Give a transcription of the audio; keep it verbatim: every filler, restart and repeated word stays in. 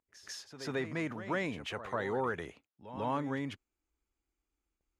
so they've made range a priority. Long-range